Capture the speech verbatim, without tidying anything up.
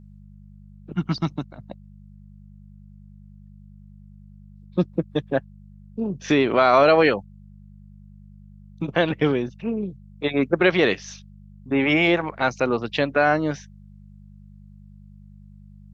Sí, va, ahora voy yo. Dale, pues. Eh, ¿qué prefieres? ¿Vivir hasta los ochenta años